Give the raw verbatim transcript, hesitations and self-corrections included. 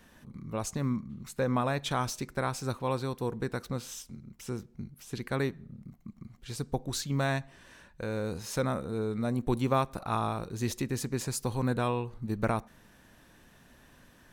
vlastně z té malé části, která se zachovala z jeho tvorby, tak jsme se, si říkali, že se pokusíme se na, na ní podívat a zjistit, jestli by se z toho nedal vybrat.